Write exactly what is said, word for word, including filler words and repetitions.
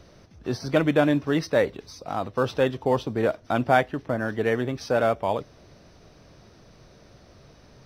This is going to be done in three stages. Uh, the first stage, of course, will be to unpack your printer, get everything set up, all